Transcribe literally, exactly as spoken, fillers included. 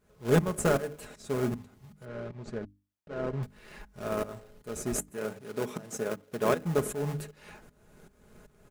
Römerzeit sollen, äh, muss erlebt werden. Äh, das ist äh, ja doch ein sehr bedeutender Fund.